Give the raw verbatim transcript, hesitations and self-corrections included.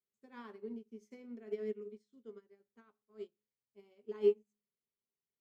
strade, quindi ti sembra di averlo vissuto, ma in realtà poi eh, l'hai